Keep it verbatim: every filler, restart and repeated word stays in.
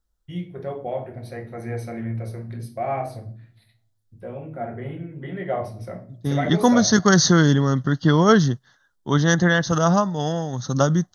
rico, até o pobre consegue fazer essa alimentação que eles passam. Então, cara, bem, bem legal, assim, sabe? Você vai Entendi. E como você gostar. conheceu ele, mano? Porque hoje, hoje na internet só dá Ramon, só dá